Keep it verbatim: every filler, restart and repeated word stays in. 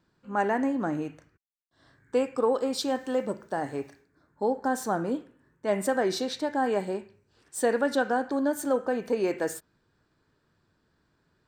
मला नाही माहीत. ते क्रोएशियातले भक्त आहेत. हो का स्वामी? त्यांचं वैशिष्ट्य काय आहे? सर्व जगातूनच लोक इथे येत असतात.